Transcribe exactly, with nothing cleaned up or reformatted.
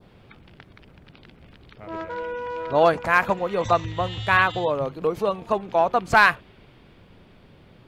Rồi, Ca không có nhiều tầm. Vâng, Ca của đối phương không có tầm xa.